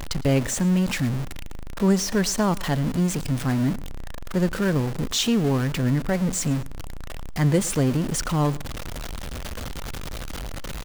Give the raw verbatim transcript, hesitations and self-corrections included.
to beg some matron, who has herself had an easy confinement, for the girdle which she wore during her pregnancy. And this lady is called